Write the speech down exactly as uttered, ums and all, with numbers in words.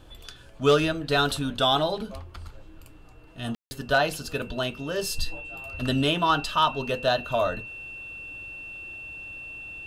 William down to Donald. And there's the dice. Let's get a blank list. And the name on top will get that card.